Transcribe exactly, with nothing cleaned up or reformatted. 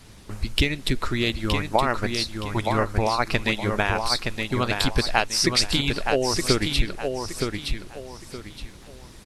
Beginning to create your environment when you are blocking in your maps. You want to keep it at sixteen or thirty-two.